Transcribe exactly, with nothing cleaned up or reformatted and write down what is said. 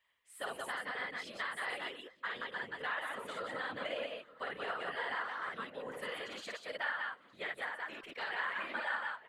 संसाधनांची नासाडी आणि अंतराळ संशोधनामुळे पर्यावरणाला हानी पोहोचण्याची शक्यता याचा अधिकार आहे मला.